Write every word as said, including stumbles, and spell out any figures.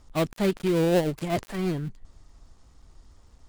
I'll take your old cat fan.